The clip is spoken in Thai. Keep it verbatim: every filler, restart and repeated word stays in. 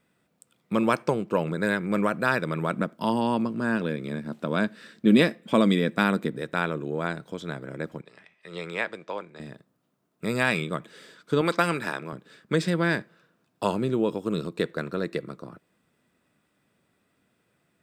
มันวัดตรงๆไม่ได้นะมันวัดได้แต่มันวัดแบบอ้อมากๆเลยอย่างเงี้ยนะครับแต่ว่าเดี๋ยวนี้พอเรามี data เราเก็บ data เรารู้ว่าโฆษณาไปแล้วได้ผลยังไงอย่างเงี้ยเป็นต้นนะฮะง่ายๆอย่างนี้ก่อนคือต้องมาตั้งคำถามก่อนไม่ใช่ว่าอ๋อไม่รู้ว่าคนอื่นเขาเก็บกันก็เลยเก็บมาก่อน